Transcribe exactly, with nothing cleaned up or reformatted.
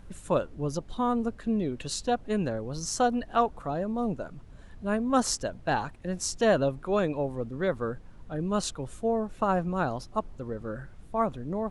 My foot was upon the canoe to step in there was a sudden outcry among them, and I must step back, and instead of going over the river, I must go four or five miles up the river, farther north.